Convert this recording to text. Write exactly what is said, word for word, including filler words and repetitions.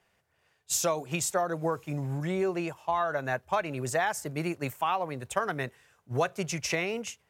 So he started working really hard on that putting. He was asked immediately following the tournament, what did you change?